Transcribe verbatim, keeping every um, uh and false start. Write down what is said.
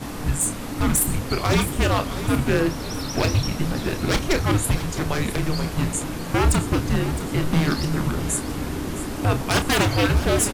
is go to sleep, but I cannot go to bed. Well, I can get in my bed, but I can't go to sleep until my, I know my kids both are slept in and they are in their rooms. Um, I've got a podcast